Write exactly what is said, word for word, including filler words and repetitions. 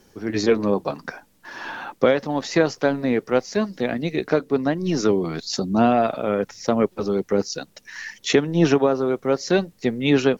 Резервного банка. Поэтому все остальные проценты, они как бы нанизываются на этот самый базовый процент. Чем ниже базовый процент, тем ниже